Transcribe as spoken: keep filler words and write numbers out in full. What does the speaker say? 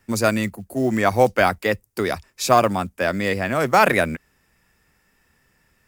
semmoisia niin kuin kuumia hopeakettuja, charmantteja miehiä. Ne oli värjännyt.